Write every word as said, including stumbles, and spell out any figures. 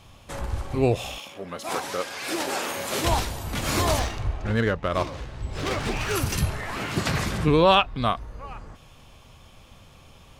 Oh. Almost bricked it. I need to get better. No.